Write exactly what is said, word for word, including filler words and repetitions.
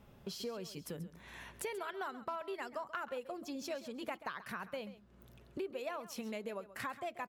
烧的时阵，这暖暖包你若讲阿伯讲真烧的时阵，你甲打骹底，你袂晓有穿咧对无？骹底甲